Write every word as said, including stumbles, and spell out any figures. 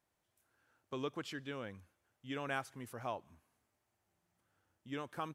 But look what you're doing. You don't ask me for help. You don't come